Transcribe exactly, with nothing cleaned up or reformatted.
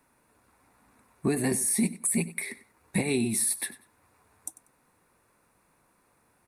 With a thick, thick paste.